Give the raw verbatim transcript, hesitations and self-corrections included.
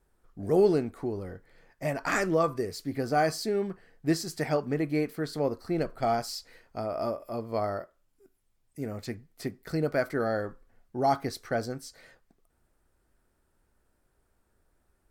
Roland cooler. And I love this because I assume this is to help mitigate, first of all, the cleanup costs uh, of our, you know, to, to clean up after our raucous presence.